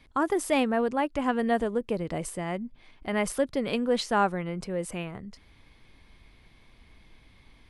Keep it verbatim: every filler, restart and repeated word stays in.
All the same, I would like to have another look at it, I said, and I slipped an English sovereign into his hand.